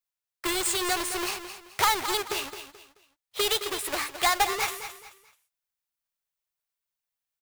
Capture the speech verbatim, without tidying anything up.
軍神の娘関銀天非力ですが頑張ります。